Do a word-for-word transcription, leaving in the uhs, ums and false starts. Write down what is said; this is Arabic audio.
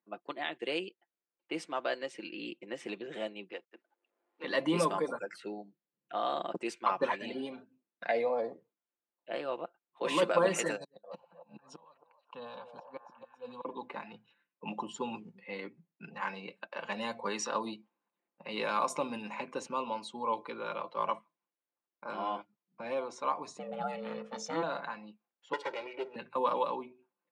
لما تكون قاعد رايق تسمع بقى الناس اللي ايه الناس اللي بتغني بجد بقى. القديمه تسمع ام وكده، كلثوم، اه تسمع عبد عبد الحليم. الحليم. ايوه ايوه ايوه بقى خش والله بقى كويس ان بالحتت. إن ذوقك في الحاجات الجديده دي برضو. يعني ام كلثوم آه، يعني اغانيها كويسه قوي. هي اصلا من حته اسمها المنصوره وكده لو تعرف. آه، اه فهي بصراحه والسين يعني، بس هي يعني صوتها جميل جدا قوي قوي قوي.